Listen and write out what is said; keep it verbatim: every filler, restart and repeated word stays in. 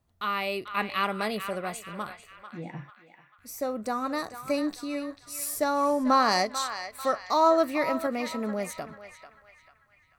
I, I'm out of money for the rest of the month. Yeah. So Donna, thank you so much for all of your information and wisdom.